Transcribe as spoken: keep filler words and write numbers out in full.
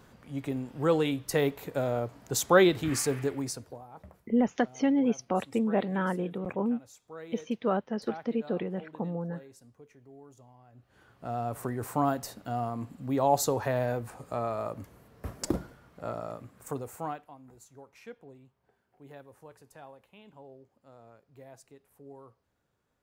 You can really take uh, the spray adhesive that we supply. La stazione di sport invernali Durham è situata sul territorio del comune. Uh, for your front, um, we also have uh, uh, for the front on this York Shipley, we have a Flexitalic handhole uh, gasket for